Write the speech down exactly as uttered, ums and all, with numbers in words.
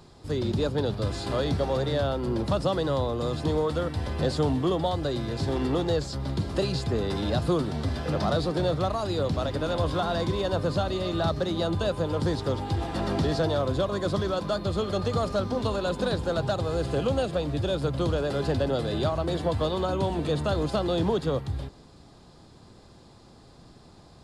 Y diez minutos. Hoy, como dirían Fats Domino, los New Order, es un Blue Monday, es un lunes triste y azul. Pero para eso tienes la radio, para que te demos la alegría necesaria y la brillantez en los discos. Sí, señor. Jordi Casoliva, Doctor Soul, contigo hasta el punto de las tres de la tarde de este lunes veintitrés de octubre del ochenta y nueve. Y ahora mismo con un álbum que está gustando y mucho.